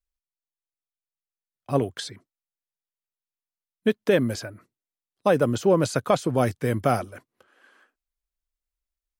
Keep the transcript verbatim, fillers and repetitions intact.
Aluksi. Nyt teemme sen. Laitamme Suomessa kasvuvaihteen päälle.